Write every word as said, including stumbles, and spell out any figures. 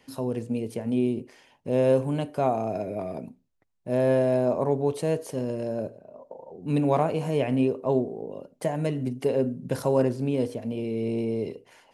خوارزميات يعني. آه، هناك آه، آه، روبوتات آه، من ورائها يعني، أو تعمل بالد- بخوارزميات يعني.